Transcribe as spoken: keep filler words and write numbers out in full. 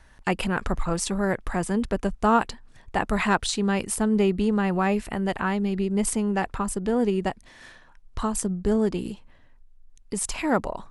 I cannot propose to her at present, but the thought that perhaps she might someday be my wife and that I may be missing that possibility, that possibility is terrible.